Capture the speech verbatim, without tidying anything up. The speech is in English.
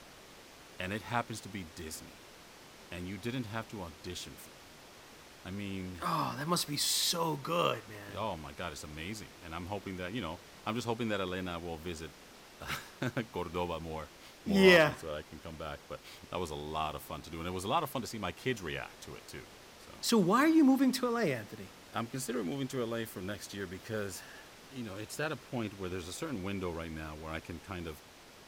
and it happens to be Disney, and you didn't have to audition for it. I mean... Oh, that must be so good, man. Oh, my God, it's amazing. And I'm hoping that, you know, I'm just hoping that Elena will visit Cordoba more. more yeah. often so I can come back. But that was a lot of fun to do. And it was a lot of fun to see my kids react to it, too. So, so why are you moving to L A, Anthony? I'm considering moving to L A for next year because, you know, it's at a point where there's a certain window right now where I can kind of